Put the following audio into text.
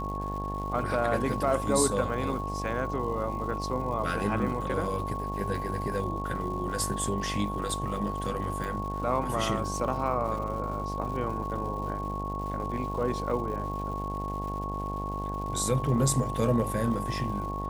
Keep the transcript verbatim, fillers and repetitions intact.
انت حاجات ليك كانت بقى في جو رخيصة الثمانين اه. والتسعينات وام كلثوم وعبد الحليم بعدين وكده. اه كده كده كده كده، وكانوا ناس لبسهم شيك وناس كلها محترمة، فاهم؟ لا هم مفيش ال... الصراحه صاحبي هم كانوا يعني كانوا جيل كويس قوي يعني فاهم. بالظبط، والناس محترمة، فاهم؟ مفيش ال...